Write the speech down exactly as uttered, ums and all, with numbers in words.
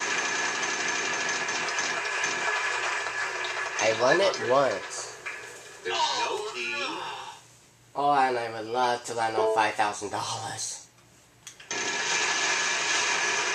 I won it once. There's no key. Oh, and I would love to land on five thousand dollars.